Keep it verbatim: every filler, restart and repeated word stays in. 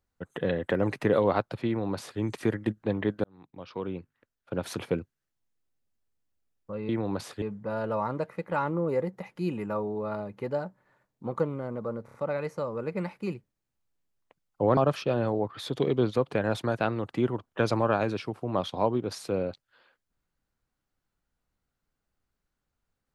آه، كلام كتير قوي، حتى في ممثلين كتير جدا جدا مشهورين في نفس الفيلم. في طيب. ممثلين. يبقى لو عندك فكرة عنه يا ريت تحكي لي، لو آه، كده ممكن نبقى نتفرج عليه سوا، ولكن احكي لي. هو انا ما اعرفش يعني هو قصته ايه بالظبط، يعني انا سمعت عنه كتير وكذا مره عايز اشوفه مع صحابي، بس